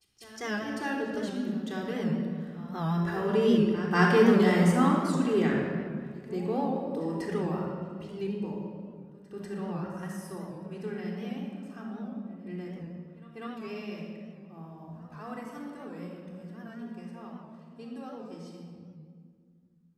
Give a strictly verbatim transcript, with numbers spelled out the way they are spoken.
십 장 일 절부터 십육 절은 어, 바울이 마게도냐에서 수리아, 그리고 또 드로아, 빌립보, 또 드로아, 아소, 미돌레네, 사모, 밀레도 이런 교회 어, 바울의 선교 외에 통해서 하나님께서 인도하고 계신